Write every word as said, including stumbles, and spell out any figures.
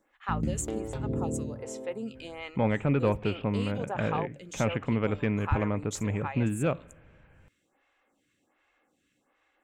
Många kandidater som är, kanske kommer väljas in i parlamentet som är helt nya.